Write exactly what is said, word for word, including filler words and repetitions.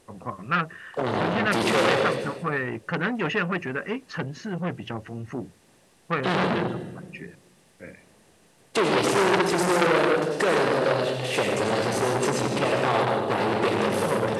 状况。那现在品味上就会，可能有些人会觉得，哎，层次会比较丰富，会有这种感觉。对，就也是就是个人的选择，就是自己挑到哪一边的口味。